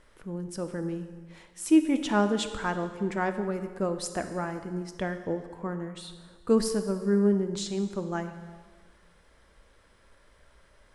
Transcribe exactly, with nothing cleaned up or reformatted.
influence over me. See if your childish prattle can drive away the ghosts that ride in these dark old corners, ghosts of a ruined and shameful life.